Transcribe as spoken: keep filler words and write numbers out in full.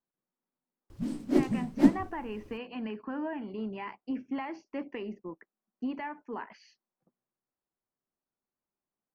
La canción aparece en el juego en línea y Flash de Facebook, Guitar Flash.